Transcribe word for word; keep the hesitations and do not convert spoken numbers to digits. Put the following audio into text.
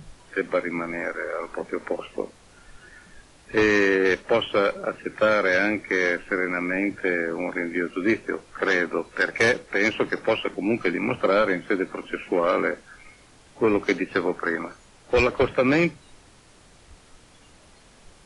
debba rimanere al proprio posto e possa accettare anche serenamente un rinvio a giudizio, credo, perché penso che possa comunque dimostrare in sede processuale quello che dicevo prima. Con l'accostamento